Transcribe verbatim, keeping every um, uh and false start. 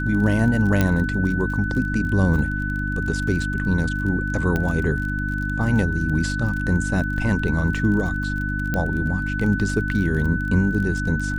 We ran and ran until we were completely blown, but the space between us grew ever wider. Finally, we stopped and sat panting on two rocks, while we watched him disappear in, in the distance.